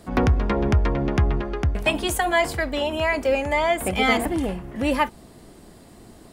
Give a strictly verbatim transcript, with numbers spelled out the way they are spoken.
Thank you so much for being here and doing this. Thank you and for having me. We have